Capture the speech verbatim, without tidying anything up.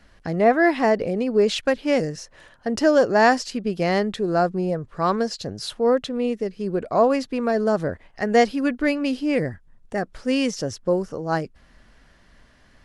I never had any wish but his, until at last he began to love me and promised and swore to me that he would always be my lover and that he would bring me here. That pleased us both alike.